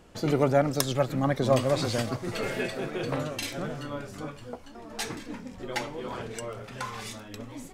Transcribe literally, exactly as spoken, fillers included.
Senti guardare met de zwarte mannetjes al gewassen zijn.